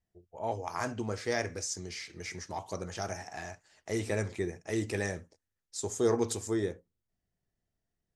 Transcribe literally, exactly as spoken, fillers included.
اه هو عنده مشاعر، بس مش مش مش معقده مشاعر، آه، اي كلام كده اي كلام. صوفيا، روبوت صوفيا.